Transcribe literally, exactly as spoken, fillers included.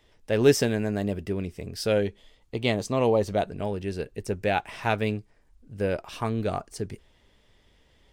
they listen and then they never do anything. So again, it's not always about the knowledge, is it? It's about having the hunger to be.